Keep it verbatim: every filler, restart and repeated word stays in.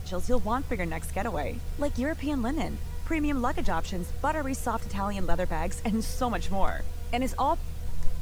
you'll want for your next getaway, like European linen, premium luggage options, buttery soft Italian leather bags, and so much more. And is all